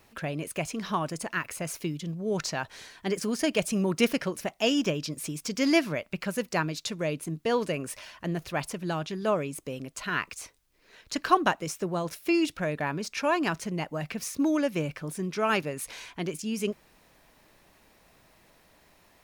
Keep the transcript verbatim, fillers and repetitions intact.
Ukraine, it's getting harder to access food and water, and it's also getting more difficult for aid agencies to deliver it because of damage to roads and buildings and the threat of larger lorries being attacked. To combat this, the World Food Programme is trying out a network of smaller vehicles and drivers, and it's using